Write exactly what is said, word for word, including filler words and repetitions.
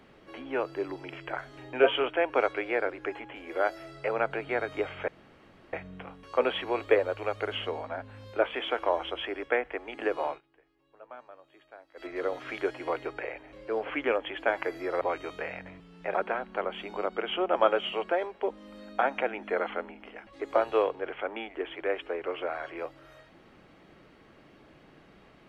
Dio dell'umiltà. Nello stesso tempo la preghiera ripetitiva è una preghiera di affetto. Quando si vuol bene ad una persona, la stessa cosa si ripete mille volte. Una mamma non si stanca di dire a un figlio ti voglio bene, e un figlio non si stanca di dire voglio bene. È adatta alla singola persona, ma allo stesso tempo anche all'intera famiglia. E quando nelle famiglie si resta il rosario,